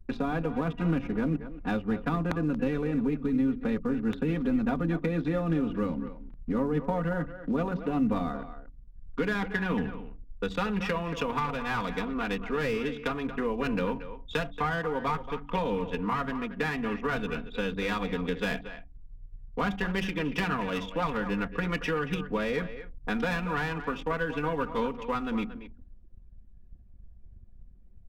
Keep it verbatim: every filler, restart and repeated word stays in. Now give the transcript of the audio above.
side of western Michigan, as recounted in the daily and weekly newspapers received in the W K Z O newsroom. Your reporter, Willis Dunbar. Good afternoon. The sun shone so hot in Allegan that its rays, coming through a window, set fire to a box of clothes in Marvin McDaniel's residence, says the Allegan Gazette. Western Michigan generally sweltered in a premature heat wave, and then ran for sweaters and overcoats when the